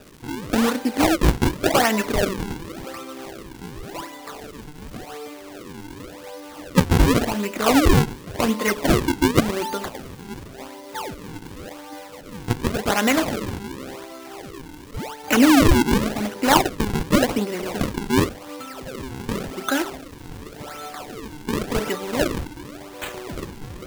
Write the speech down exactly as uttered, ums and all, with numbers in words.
Menurut itu, apa yang nyukur? Omicron contreta minuto. Para menos, en un vamos a mezclar los ingredientes. Azúcar, yogur,